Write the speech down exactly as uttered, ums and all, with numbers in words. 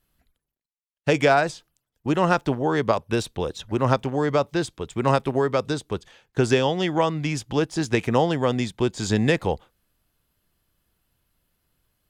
Hey, guys, we don't have to worry about this blitz. We don't have to worry about this blitz. We don't have to worry about this blitz because they only run these blitzes. They can only run these blitzes in nickel.